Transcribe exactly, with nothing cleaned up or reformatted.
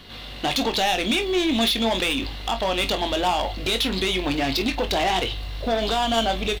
Na tuko tayari, mimi Mheshimiwa Mbeyu, hapa wanaita mama lao, Gertrude Mbeyu Mwenyanji, niko tayari kuungana na vile